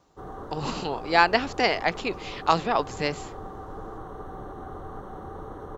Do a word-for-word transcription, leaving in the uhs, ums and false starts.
Oh, yeah, then after that I keep I was very obsessed.